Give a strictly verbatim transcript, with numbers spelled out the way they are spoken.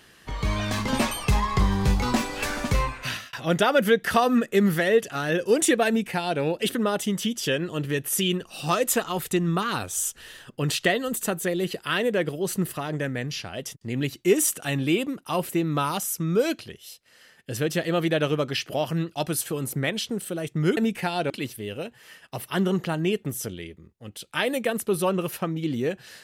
Und damit willkommen im Weltall und hier bei Mikado. Ich bin Martin Tietjen und wir ziehen heute auf den Mars und stellen uns tatsächlich eine der großen Fragen der Menschheit, nämlich ist ein Leben auf dem Mars möglich? Es wird ja immer wieder darüber gesprochen, ob es für uns Menschen vielleicht möglich wäre, auf anderen Planeten zu leben. Und eine ganz besondere Familie